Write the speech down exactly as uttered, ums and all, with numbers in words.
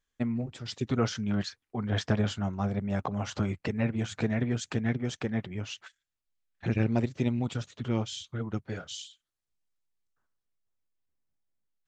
En muchos títulos univers- universitarios, no, madre mía, cómo estoy. Qué nervios, qué nervios, qué nervios, qué nervios. El Real Madrid tiene muchos títulos europeos.